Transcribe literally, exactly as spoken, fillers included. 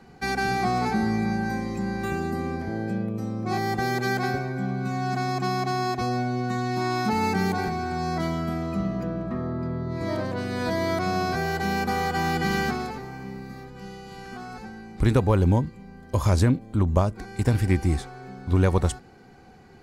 Πριν τον πόλεμο, ο Χάζεμ Λουμπάτ ήταν φοιτητής, δουλεύοντας